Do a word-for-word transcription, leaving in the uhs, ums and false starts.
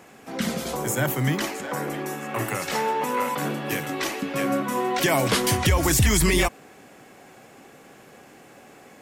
Is that for me? Okay. Yeah. Yeah. Yo, yo, excuse me.